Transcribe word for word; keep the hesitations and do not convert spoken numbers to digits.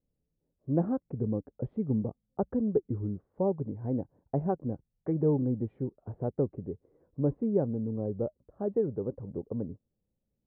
ꯅꯍꯥꯛꯀꯤꯗꯃꯛ ꯑꯁꯤꯒꯨꯝꯕ ꯑꯀꯟꯕ ꯏꯍꯨꯜ ꯐꯥꯎꯒꯅꯤ ꯍꯥꯏꯅ ꯑꯩꯍꯥꯛꯅ ꯀꯩꯗꯧꯉꯩꯗꯁꯨ ꯑꯁꯥ ꯇꯧꯈꯤꯗꯦ, ꯃꯁꯤ ꯌꯥꯝꯅ ꯅꯨꯡꯉꯥꯏꯕ ꯊꯥꯖꯔꯨꯗꯕ ꯊꯧꯗꯣꯛ ꯑꯃꯅꯤ ꯫